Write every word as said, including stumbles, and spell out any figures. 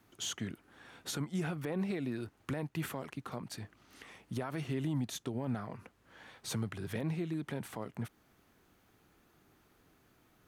skyld, som I har vanhelliget blandt de folk, I kom til. Jeg vil hellige mit store navn, som er blevet vanhelliget blandt folkene